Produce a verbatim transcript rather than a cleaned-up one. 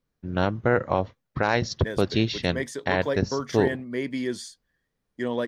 number of prized Nesbitt, possessions at the school. Which makes it look like Bertrand maybe is, you know, like